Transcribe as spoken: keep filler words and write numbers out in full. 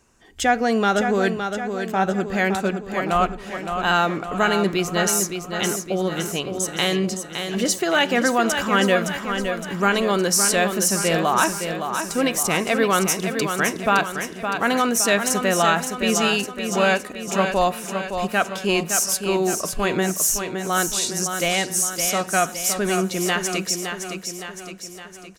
Juggling motherhood, Juggling motherhood, fatherhood, Juggling parenthood, fatherhood, whatnot, whatnot um, um, running the business, running the business and all of the things. And, and I just feel like everyone's like kind of kind of running on the surface of their life. To an extent, everyone's sort of different, but running on the surface of their life, busy, work, drop off, pick up kids, school, appointments, lunch, dance, soccer, swimming, gymnastics.